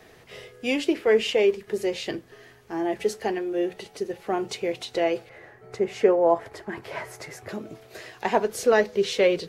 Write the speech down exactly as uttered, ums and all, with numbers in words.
usually for a shady position, and I've just kind of moved it to the front here today to show off to my guest who's coming. I have it slightly shaded